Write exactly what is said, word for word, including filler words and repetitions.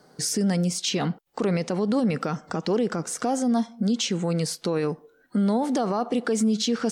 сына ни с чем, кроме того домика, который, как сказано, ничего не стоил. Но вдова приказничиха